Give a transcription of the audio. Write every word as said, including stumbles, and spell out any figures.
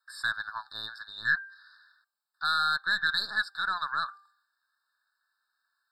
seven home games in a year. Uh, Gregor, they ask good on the road.